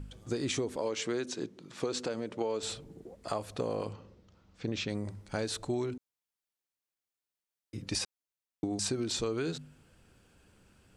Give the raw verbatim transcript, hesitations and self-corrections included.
The issue of Auschwitz, it, first time it was after finishing high school. He decided to do civil service.